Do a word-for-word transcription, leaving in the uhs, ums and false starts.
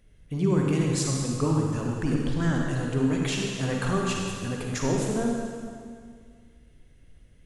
And you are getting something going that will be a plan and a direction and a conscience and a control for them?